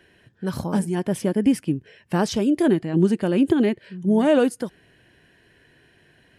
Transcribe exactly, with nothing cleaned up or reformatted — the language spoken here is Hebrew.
נכון. אז נהיה תעשיית הדיסקים. ואז שהאינטרנט, היה מוזיקה לאינטרנט, אמרו, אה, לא יצטרכו.